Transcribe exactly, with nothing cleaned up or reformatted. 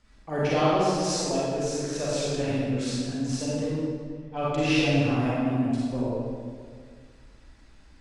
Our job is to select the successor to Henderson and send him out to Shanghai on the next boat.